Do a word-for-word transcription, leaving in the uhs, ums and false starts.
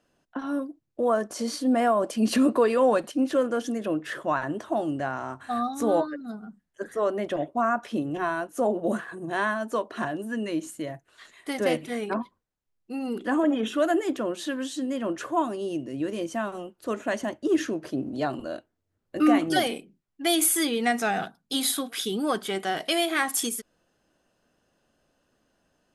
啊，我其实没有听说过，因为我听说的都是那种传统的，做哦，做那种花瓶啊，做碗啊，做盘子那些。对对对，然对，后嗯，然后你说的那种是不是那种创意的，有点像做出来像艺术品一样的呃概嗯，念？对，类似于那种艺术品，我觉得，因为它其实。